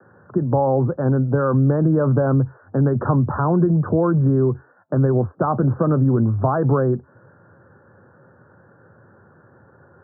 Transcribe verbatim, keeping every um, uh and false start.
basketballs, and there are many of them, and they come pounding towards you, and they will stop in front of you and vibrate.